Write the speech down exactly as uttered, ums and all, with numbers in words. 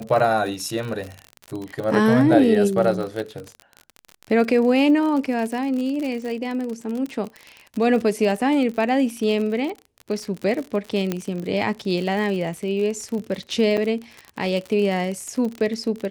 para diciembre. ¿Tú qué me recomendarías para Ay, esas fechas? pero qué bueno que vas a venir, esa idea me gusta mucho. Bueno, pues si vas a venir para diciembre, pues súper, porque en diciembre aquí en la Navidad se vive súper chévere, hay actividades súper, súper